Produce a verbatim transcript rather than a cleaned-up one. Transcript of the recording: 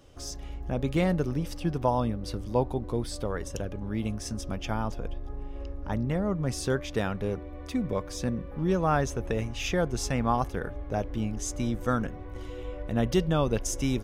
and I began to leaf through the volumes of local ghost stories that I've been reading since my childhood. I narrowed my search down to two books and realized that they shared the same author, that being Steve Vernon. And I did know that Steve